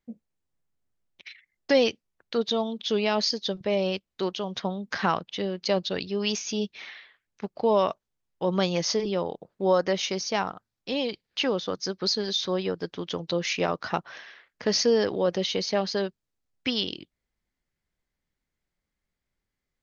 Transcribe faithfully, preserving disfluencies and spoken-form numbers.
对，读中主要是准备读中统考，就叫做 U E C。不过我们也是有我的学校，因为据我所知，不是所有的读中都需要考，可是我的学校是必